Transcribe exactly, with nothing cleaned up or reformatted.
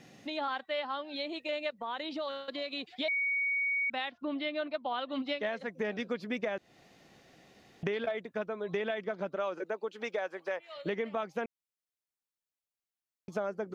नहीं हारते, हम यही कहेंगे बारिश हो जाएगी, ये बैट्स घूम जाएंगे, उनके बॉल घूम जाएंगे। कह सकते हैं जी, कुछ भी कह, डे लाइट खत्म, डे लाइट का खतरा हो सकता है, कुछ भी कह सकता है, लेकिन पाकिस्तान सांस तक